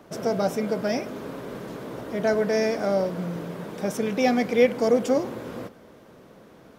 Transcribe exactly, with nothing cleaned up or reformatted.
बासी एटा गोटे फैसिलिटी आम क्रिएट करूँ।